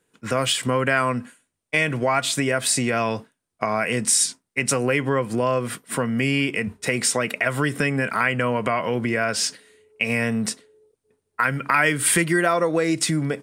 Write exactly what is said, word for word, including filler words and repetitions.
the Schmodown and watch the F C L. Uh, it's it's a labor of love from me. It takes like everything that I know about O B S, and I'm I've figured out a way to